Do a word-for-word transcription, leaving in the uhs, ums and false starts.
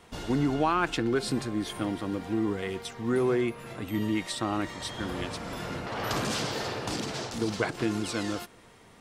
When you watch and listen to these films on the Blu-ray, it's really a unique sonic experience. The weapons and the